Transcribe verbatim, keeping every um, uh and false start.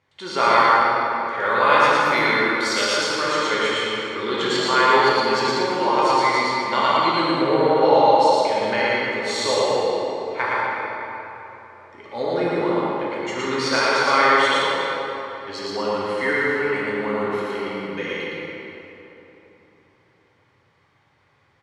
desire, paralyzing fear, obsessive frustration, religious idols, mystical philosophies, not even moral laws can make the soul happy. The only one that can truly satisfy your soul is the one who fearfully and wonderfully made you.